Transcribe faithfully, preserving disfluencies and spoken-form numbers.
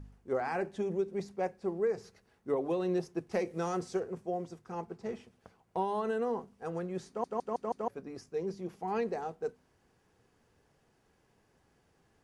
your attitude with respect to risk, your willingness to take non-certain forms of competition, on and on. And when you start for these things, you find out that